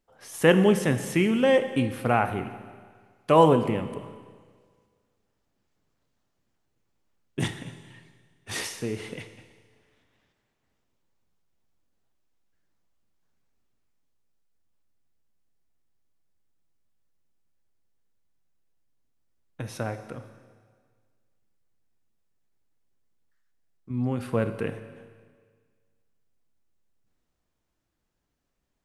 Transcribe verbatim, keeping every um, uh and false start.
Ser muy sensible y frágil. Todo el tiempo. Sí. Exacto. Muy fuerte.